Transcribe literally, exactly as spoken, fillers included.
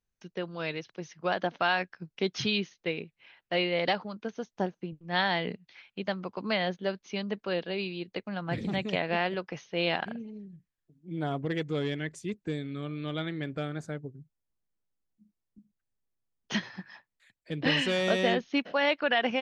tú te mueres, pues what the fuck, qué chiste. La idea era juntas hasta el final y tampoco me das la opción de poder revivirte con la máquina que haga lo que sea. Nada, porque todavía no existe, no, no la han inventado en esa época. O sea, Entonces, sí puede curar